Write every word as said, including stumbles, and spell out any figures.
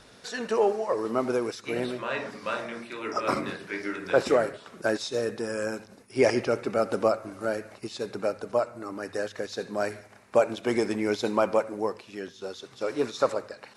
Into a war. Remember they were screaming? Yes, my, my nuclear button is bigger than this. That's right. I said, uh, yeah, he talked about the button, right? He said about the button on my desk. I said, my button's bigger than yours and my button works, yours doesn't. So, you know, stuff like that.